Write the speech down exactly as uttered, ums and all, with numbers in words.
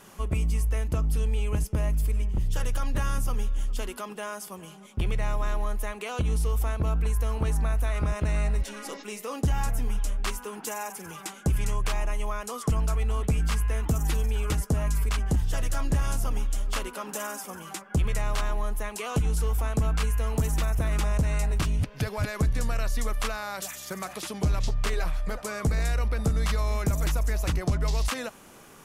Bitches then talk to me respectfully. Shawty come dance for me, shawty come dance for me. Give me that wine one time, girl, you so fine, but please don't waste my time and energy. So please don't chat to me, please don't chat to me. If you know God and you are no stronger, we know bitches then talk to me respectfully. Shawty come dance for me, shawty come dance for me. Give me that wine one time, girl, you so fine, but please don't waste my time and energy. Llego al evento y me recibe el flash. Se me acostumbró la pupila. Me pueden ver rompiendo New York. La pesa piensa que volvió Godzilla.